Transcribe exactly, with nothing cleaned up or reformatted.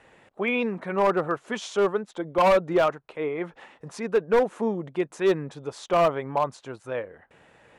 Queen can order her fish servants to guard the outer cave and see that no food gets in to the starving monsters there.